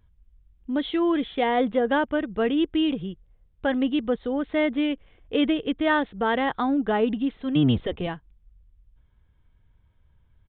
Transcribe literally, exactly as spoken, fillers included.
मश्हूर शैल जगह पर बड़ी भीड़ ही, पर मिगी बसोस ऐ जे एह्दे इतिहास बारै अऊं गाइड गी सुनी निं सकेआ।